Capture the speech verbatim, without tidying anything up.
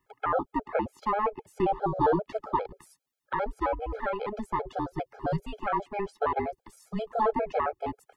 Out the price tag, say hello to Quince. I'm serving high-end essentials like cozy cashmere sweaters, sleek leather jackets,